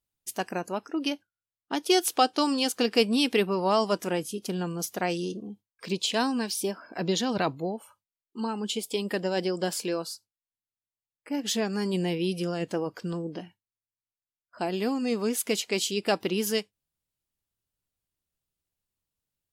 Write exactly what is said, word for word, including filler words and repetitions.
аристократ в округе, отец потом несколько дней пребывал в отвратительном настроении. Кричал на всех, обижал рабов, маму частенько доводил до слез. Как же она ненавидела этого Кнуда. Холеный выскочка, чьи капризы